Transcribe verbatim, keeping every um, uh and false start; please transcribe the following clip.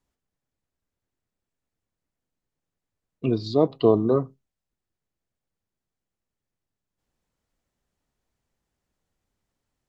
بالظبط والله.